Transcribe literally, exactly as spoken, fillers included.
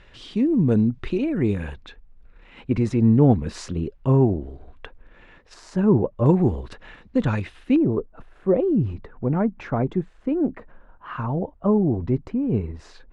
human period. It is enormously old, so old that I feel afraid when I try to think how old it is.